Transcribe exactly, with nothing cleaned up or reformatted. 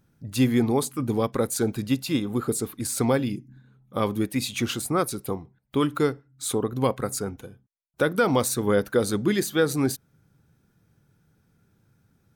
девяносто два процента детей, выходцев из Сомали, а в две тысячи шестнадцатом только сорок два процента. Тогда массовые отказы были связаны с